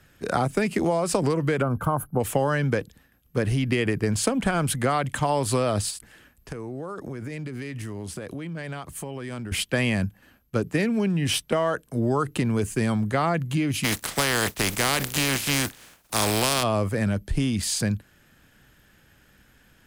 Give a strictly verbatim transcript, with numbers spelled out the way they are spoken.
I think it was a little bit uncomfortable for him, but but he did it. And sometimes God calls us to work with individuals that we may not fully understand. But then when you start working with them, God gives you clarity. God gives you a love and a peace. And